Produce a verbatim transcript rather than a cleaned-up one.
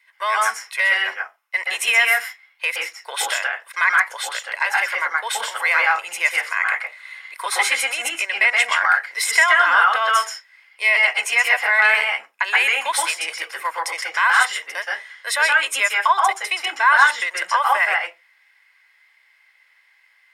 Want ja, uh, ja. een E T F heeft, heeft kosten, kosten, of maakt, maakt kosten. kosten. De uitgever maakt kosten, kosten om voor jou een E T F te maken. Die kosten zitten niet in een benchmark. Dus stel nou dat je een E T F hebt waar je alleen kosten in zitten, bijvoorbeeld twintig basispunten, dan zou je E T F altijd twintig basispunten afwijken.